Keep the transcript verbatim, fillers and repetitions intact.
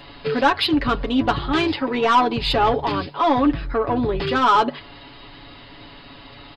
production company behind her reality show On OWN, Her Only Job,